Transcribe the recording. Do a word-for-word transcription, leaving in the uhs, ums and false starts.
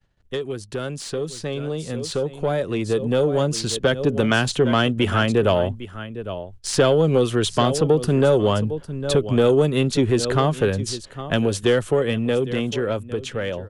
It was done so sanely and so quietly that no one suspected the mastermind behind it all. Selwyn was responsible to no one, took no one into his confidence, and was therefore in no danger of betrayal.